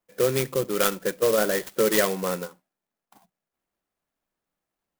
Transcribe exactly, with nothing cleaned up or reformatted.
arquitectónico durante toda la historia humana.